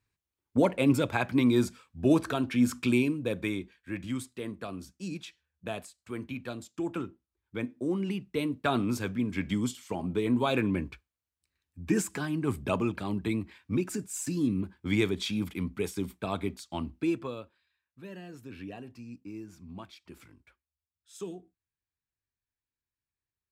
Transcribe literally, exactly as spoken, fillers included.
What ends up happening is both countries claim that they reduced ten tons each, that's twenty tons total, when only ten tons have been reduced from the environment. This kind of double counting makes it seem we have achieved impressive targets on paper, whereas the reality is much different. So,